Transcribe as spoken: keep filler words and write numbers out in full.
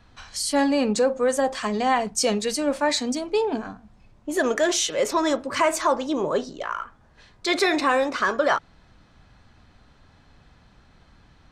轩丽，你这不是在谈恋爱，简直就是发神经病啊！你怎么跟史维聪那个不开窍的一模一样？这正常人谈不了。